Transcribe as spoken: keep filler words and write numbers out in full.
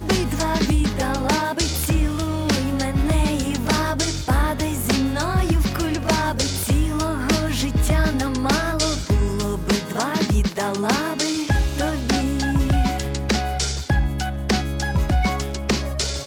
Битва віддала би, цілуй мене і ваби, падай зі мною в кульбаби, цілого життя нам мало було би, два віддала би.